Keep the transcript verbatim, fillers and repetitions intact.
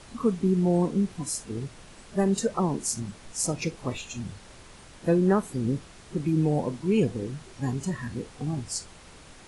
could be more impossible than to answer such a question, though nothing could be more agreeable than to have it asked.